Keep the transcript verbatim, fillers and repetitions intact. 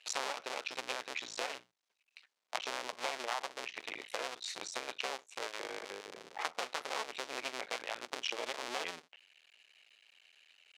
صورت بقى تشوف الدنيا هتمشي ازاي، عشان لما بنعمل العدد ده مش كتير، فلازم تستنى تشوف. حتى انت في الاول مش لازم نجيب مكان، يعني ممكن شغالين اونلاين